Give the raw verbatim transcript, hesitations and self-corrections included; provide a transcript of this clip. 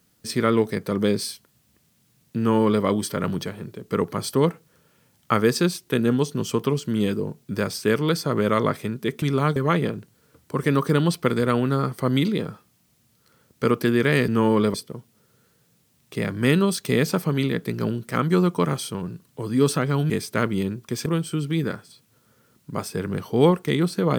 decir algo que tal vez no le va a gustar a mucha gente. Pero pastor, a veces tenemos nosotros miedo de hacerle saber a la gente que milagro vayan, porque no queremos perder a una familia. Pero te diré, no le basta, que a menos que esa familia tenga un cambio de corazón o Dios haga un que está bien, que se lo en sus vidas, va a ser mejor que ellos se vayan